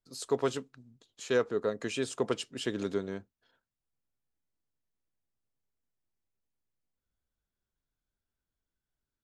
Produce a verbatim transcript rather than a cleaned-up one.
skop açıp şey yapıyor kanka. Köşeyi skop açıp bir şekilde dönüyor.